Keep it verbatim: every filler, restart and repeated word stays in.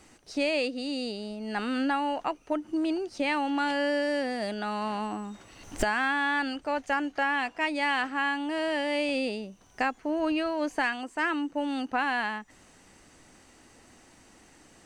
khê hi nằm nâu ốc phút min kheo mơ nọ chan có chan ta ca ya hàng ơi ca phu yu sang sam phung pha